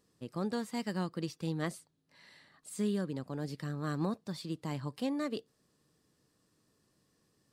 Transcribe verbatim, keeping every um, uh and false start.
近藤沙耶香がお送りしています。水曜日のこの時間はもっと知りたい保険ナビ。